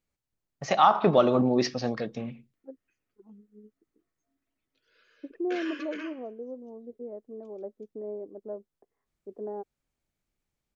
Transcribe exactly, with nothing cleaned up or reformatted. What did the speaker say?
ऐसे आप क्यों बॉलीवुड मूवीज पसंद करती हैं? इसमें मतलब जो हॉलीवुड मूवी है, तुमने बोला कि इसमें मतलब इतना